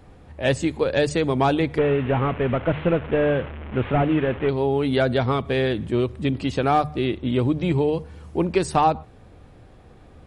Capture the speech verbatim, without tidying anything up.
ऐसी को ऐसे ममालिक जहाँ पे बकसरत नसरानी रहते हो या जहाँ पे जो जिनकी शनाख्त यहूदी हो, उनके साथ